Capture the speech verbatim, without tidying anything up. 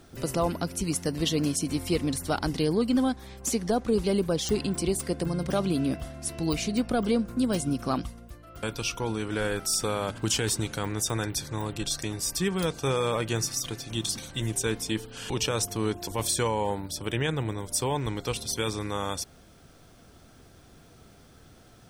По словам активиста движения сети фермерства Андрея Логинова, всегда проявляли большой интерес к этому направлению. С площадью проблем не возникло. Эта школа является участником национальной технологической инициативы от Агентства стратегических инициатив, участвует во всем современном, инновационном и то, что связано с